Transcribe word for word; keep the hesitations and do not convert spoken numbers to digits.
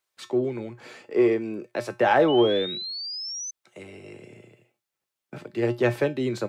Sko nogen. Øhm, altså, der er jo... Øh, øh, jeg, jeg fandt en, som